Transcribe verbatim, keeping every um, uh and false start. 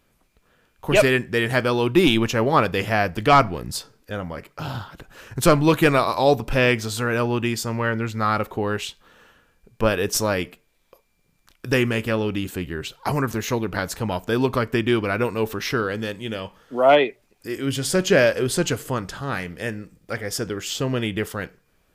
Of course, yep. they didn't they didn't have L O D, which I wanted. They had the Godwins. And I'm like, ah. And so I'm looking at all the pegs. Is there an L O D somewhere? And there's not, of course. But it's like, they make L O D figures. I wonder if their shoulder pads come off. They look like they do, but I don't know for sure. And then, you know. Right. It was just such a, it was such a fun time. And like I said, there were so many different